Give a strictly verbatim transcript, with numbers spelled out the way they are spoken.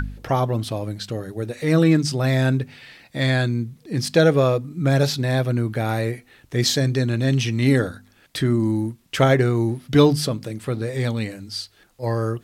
problem-solving story where the aliens land, and instead of a Madison Avenue guy, they send in an engineer to try to build something for the aliens or